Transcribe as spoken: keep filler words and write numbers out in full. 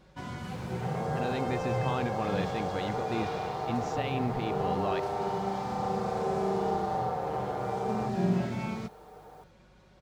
And I think this is kind of one of those things where you've got these insane people like